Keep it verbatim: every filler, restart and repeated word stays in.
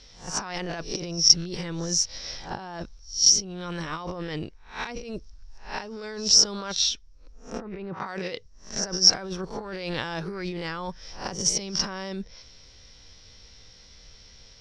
that's how I ended up getting to meet him, was uh, singing on the album. And I think I learned so much from being a part of it, because I was I was recording uh, Who Are You Now at the same time.